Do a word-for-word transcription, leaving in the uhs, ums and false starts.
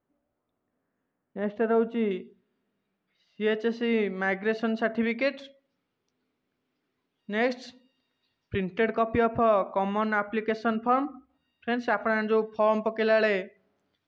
Next रोची CHSE migration certificate. Next printed copy of common application form. Friends आप जो form पकेला बेले